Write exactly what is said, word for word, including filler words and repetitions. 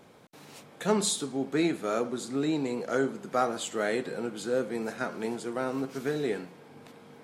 Constable Beaver was leaning over the balustrade and observing the happenings around the pavilion.